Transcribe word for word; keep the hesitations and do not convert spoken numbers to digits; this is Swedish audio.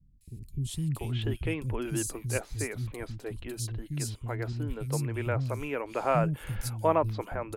Och kika in på uvi.se snedstreck utrikesmagasinet om ni vill läsa mer om det här och annat som händer